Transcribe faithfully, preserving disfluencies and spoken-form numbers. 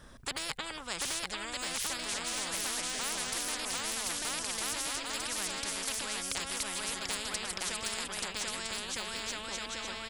Today on Wish, the Wish, the Wish,